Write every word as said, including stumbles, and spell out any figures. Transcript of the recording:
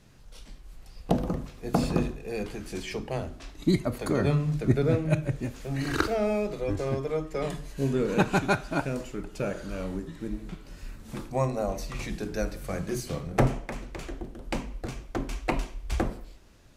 It's it's, it's, it's Chopin. Yeah, of course. We'll do it. Counter-attack now. We, we, with one else, you should identify this one.